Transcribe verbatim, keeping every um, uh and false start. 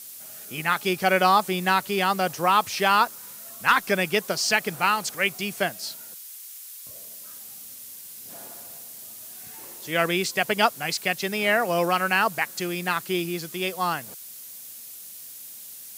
Inaki cut it off. Inaki on the drop shot. Not going to get the second bounce. Great defense. C R B stepping up. Nice catch in the air. Low runner now. Back to Inaki. He's at the eight line.